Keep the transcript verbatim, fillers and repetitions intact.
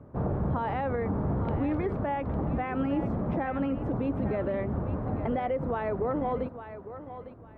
However, we respect families traveling to be together, and that is why we're holding